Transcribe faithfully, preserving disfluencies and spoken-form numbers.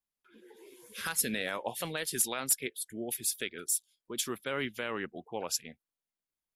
Hatinier often let his landscapes dwarf his figures, which are of very variable quality.